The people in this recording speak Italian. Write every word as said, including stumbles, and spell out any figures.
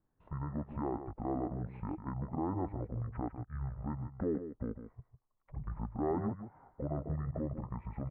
sui negoziati tra la Russia e l'Ucraina sono cominciati il ventotto di febbraio con alcuni incontri che si sono